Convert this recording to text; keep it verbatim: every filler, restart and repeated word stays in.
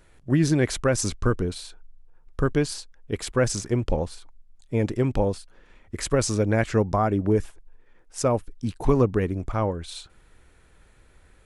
Reason expresses purpose, purpose expresses impulse, and impulse expresses a natural body with self-equilibrating powers.